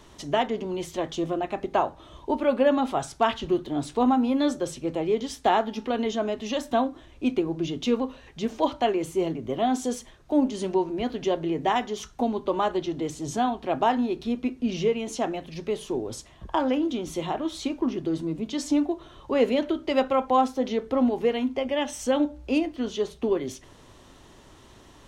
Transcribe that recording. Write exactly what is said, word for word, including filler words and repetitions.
cidade administrativa na capital. O programa faz parte do Transforma Minas, da Secretaria de Estado de Planejamento e Gestão, e tem o objetivo de fortalecer lideranças com o desenvolvimento de habilidades como tomada de decisão, trabalho em equipe e gerenciamento de pessoas. Além de encerrar o ciclo de dois mil e vinte e cinco, o evento teve a proposta de promover a integração entre os gestores,